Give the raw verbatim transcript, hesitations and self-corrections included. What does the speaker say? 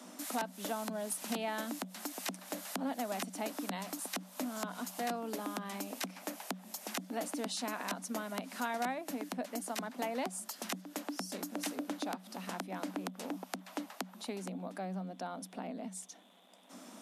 club genres here. I don't know where to take you next. Uh, I feel like let's do a shout out to my mate Cairo, who put this on my playlist. Super, super chuffed to have young people choosing what goes on the dance playlist.